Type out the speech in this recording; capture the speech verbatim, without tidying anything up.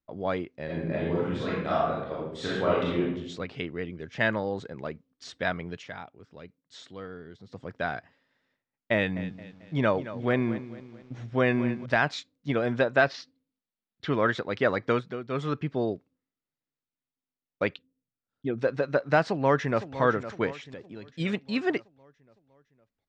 white and and we're just like, uh, uh, says white dude just like hate rating their channels and like spamming the chat with like slurs and stuff like that. And, and, and you know, you know when when, when, when when that's you know, and that that's to a large extent, like yeah, like those those, those are the people. Like, you know, that, that that's a large enough part of Twitch that like even even